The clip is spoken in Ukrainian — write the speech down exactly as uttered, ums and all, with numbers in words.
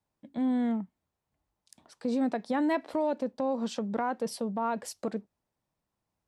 М, Скажімо так, я не проти того, щоб брати собак спор